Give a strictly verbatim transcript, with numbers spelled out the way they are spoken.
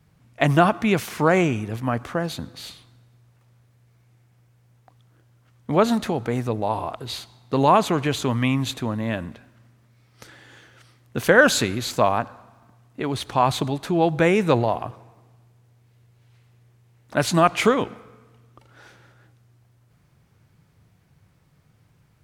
and not be afraid of my presence. It wasn't to obey the laws. The laws were just a means to an end. The Pharisees thought it was possible to obey the law. That's not true.